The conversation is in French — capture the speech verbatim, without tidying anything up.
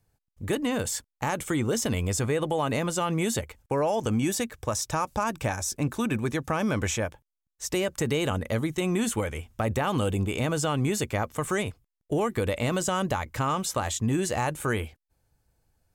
Good news. Ad-free listening is available on Amazon Music for all the music plus top podcasts included with your Prime membership. Stay up to date on everything newsworthy by downloading the Amazon Music app for free or go to amazon.com slash news ad free.